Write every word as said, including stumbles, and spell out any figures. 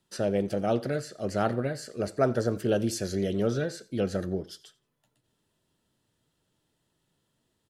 d'entre d'altres, els arbres, les plantes enfiladisses llenyoses i els arbusts.